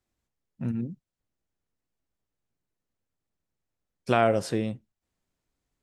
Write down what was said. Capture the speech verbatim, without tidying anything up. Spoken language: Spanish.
Ujú. Claro, sí.